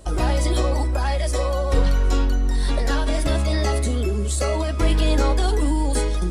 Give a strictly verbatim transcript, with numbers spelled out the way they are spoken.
A rising hope, bright as gold.